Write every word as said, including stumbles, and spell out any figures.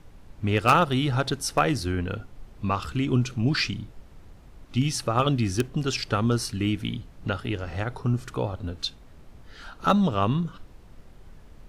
Merari hatte zwei Söhne, Machli und Mushi. Dies waren die Sippen des Stammes Levi, nach ihrer Herkunft geordnet. Amram